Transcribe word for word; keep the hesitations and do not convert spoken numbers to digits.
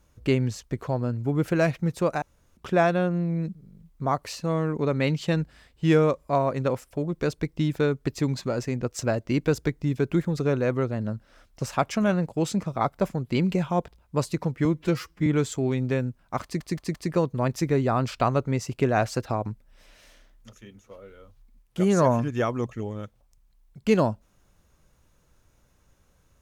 Games bekommen, wo wir vielleicht mit so einem kleinen Maxel oder Männchen hier äh, in der Vogelperspektive beziehungsweise in der zwei D-Perspektive durch unsere Level rennen. Das hat schon einen großen Charakter von dem gehabt, was die Computerspiele so in den achtziger und neunziger Jahren standardmäßig geleistet haben. Auf jeden Fall, ja. Genau. Sehr viele Diablo-Klone. Genau.